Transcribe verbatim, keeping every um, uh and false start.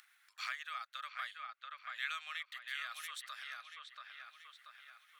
ଭାଇର ଆଦର ପାଇ ନୀଳମଣି ଟିକିଏ ଆଶ୍ୱସ୍ତ ହେଲା ଆଶ୍ୱସ୍ତ ହେଲା ଆଶ୍ୱସ୍ତ ହେଲା।